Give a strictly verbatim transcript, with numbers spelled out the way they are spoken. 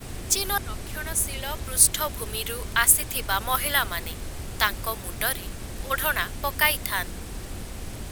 ପ୍ରାଚୀନ ରକ୍ଷଣଶୀଳ ପୃଷ୍ଠଭୂମିରୁ ଆସିଥିବା ମହିଳାମାନେ ତାଙ୍କ ମୁଣ୍ଡରେ ଓଢ଼ଣା ପକାଇଥାନ୍ତି।